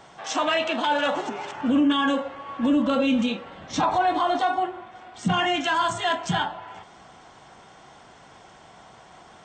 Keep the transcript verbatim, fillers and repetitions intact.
সবাইকে ভালো রাখুন গুরু নানক গুরু গোবিন্দ জি। সকলে ভালো থাকুন। সারে জাহাঁ সে আচ্ছা।